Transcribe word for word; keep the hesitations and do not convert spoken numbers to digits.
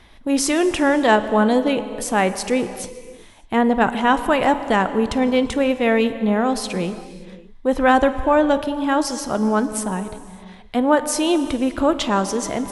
We soon turned up one of the side streets, and about halfway up that we turned into a very narrow street, with rather poor-looking houses on one side, and what seemed to be coach houses and